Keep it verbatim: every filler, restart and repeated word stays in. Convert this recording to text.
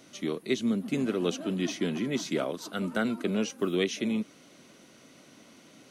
és mantindre les condicions inicials en tant que no es produeixin